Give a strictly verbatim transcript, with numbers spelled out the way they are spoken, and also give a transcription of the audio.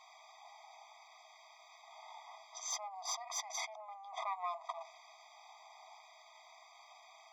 Сцены секса из фильма «Нимфоманка».